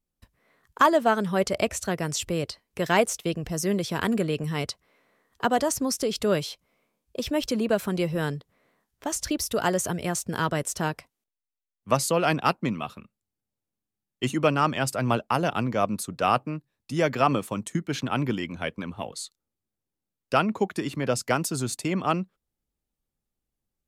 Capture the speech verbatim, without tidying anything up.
Alle waren heute extra ganz spät, gereizt wegen persönlicher Angelegenheit. Aber das musste ich durch. Ich möchte lieber von dir hören. Was triebst du alles am ersten Arbeitstag? Was soll ein Admin machen? Ich übernahm erst einmal alle Angaben zu Daten, Diagramme von typischen Angelegenheiten im Haus. Dann guckte ich mir das ganze System an